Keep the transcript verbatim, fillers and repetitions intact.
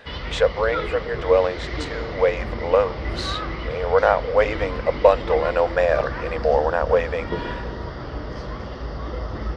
You shall bring from your dwellings two wave loaves. We're not waving a bundle, an omer, anymore. We're not waving